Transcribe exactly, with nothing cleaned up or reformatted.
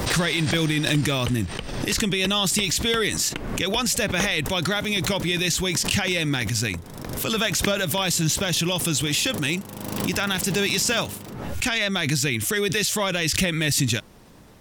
Creating, building and gardening. This can be a nasty experience. Get one step ahead by grabbing a copy of this week's K M magazine. Full of expert advice and special offers, which should mean you don't have to do it yourself. K M magazine, free with this Friday's Kent Messenger.